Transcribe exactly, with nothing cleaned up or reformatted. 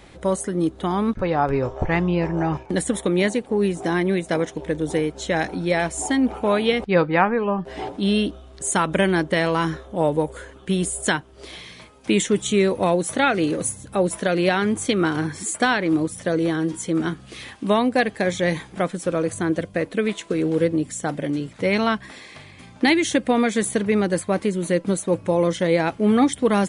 Poslednji tom pojavio premijerno na srpskom jeziku u izdanju izdavačkog preduzeća Jesen, koje je objavilo i sabrana dela ovog pisca. Pišući o Australiji, o Australijancima, starim Australijancima, Vongar, kaže profesor Aleksandar Petrović, koji je urednik sabranih dela, najviše pomaže Srbima da shvati izuzetnost svog položaja u mnoštvu različitih